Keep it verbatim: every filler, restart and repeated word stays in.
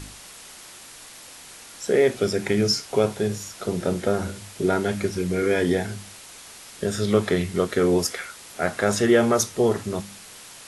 Sí, pues aquellos cuates con tanta lana que se mueve allá, eso es lo que, lo que busca. Acá sería más por no,